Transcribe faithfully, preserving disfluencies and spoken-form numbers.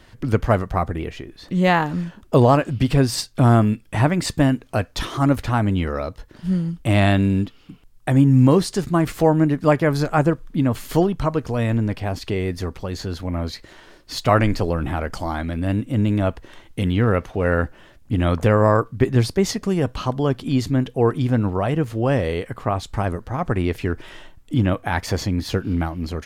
the private property issues. Yeah. A lot of, because um, having spent a ton of time in Europe mm-hmm. and I mean, most of my formative, like I was either, you know, fully public land in the Cascades or places when I was starting to learn how to climb, and then ending up in Europe where, you know, there are, there's basically a public easement or even right of way across private property if you're, you know, accessing certain mountains or